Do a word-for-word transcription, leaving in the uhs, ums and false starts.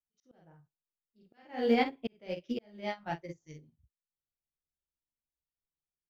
Itsua da, iparraldean eta ekialdean batez ere.